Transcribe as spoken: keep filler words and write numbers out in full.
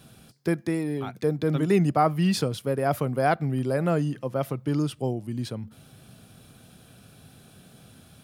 Den, det, Nej, den, den, den vil egentlig bare vise os, hvad det er for en verden, vi lander i, og hvad for et billedsprog vi ligesom